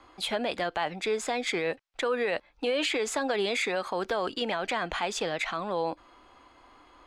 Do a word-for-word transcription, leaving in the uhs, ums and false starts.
全美的 百分之三十。 周日，纽约市三个临时猴痘疫苗站排起了长龙。